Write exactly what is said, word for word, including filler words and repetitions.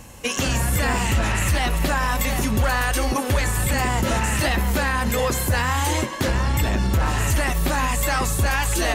The east side, slap five if you ride on the west side. Slap five north side, slap five south side, slap